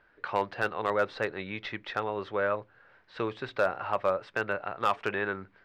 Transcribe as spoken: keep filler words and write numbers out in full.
content on our website and a YouTube channel as well. So it's just to have a spend a, an afternoon and